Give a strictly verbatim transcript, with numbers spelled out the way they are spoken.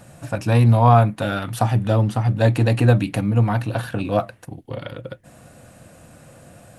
فتلاقي ان هو انت مصاحب ده ومصاحب ده كده كده بيكملوا معاك لاخر الوقت و...